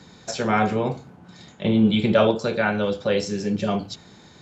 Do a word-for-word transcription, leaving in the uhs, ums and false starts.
module, and you can double click on those places and jump